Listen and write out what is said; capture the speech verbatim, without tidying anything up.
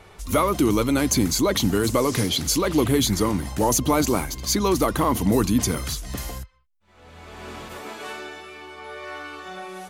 Valid through eleven nineteen. Selection varies by location. Select locations only. While supplies last. See Lowe's dot com for more details.